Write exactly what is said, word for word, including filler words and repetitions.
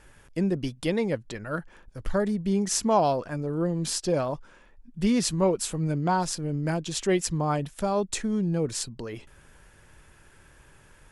In the beginning of dinner, the party being small and the room still, these motes from the mass of a magistrate's mind fell too noticeably.